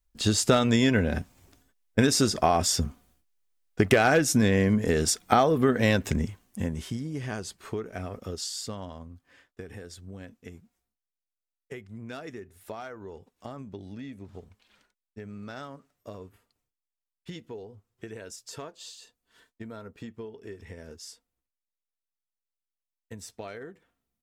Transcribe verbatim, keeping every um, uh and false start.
just on the internet. And this is awesome. The guy's name is Oliver Anthony, and he has put out a song that has went a ignited viral, unbelievable. The amount of people it has touched, the amount of people it has inspired,